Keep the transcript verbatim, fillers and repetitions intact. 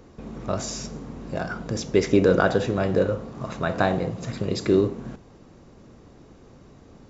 cause ya that's basically the largest reminder of my time in secondary school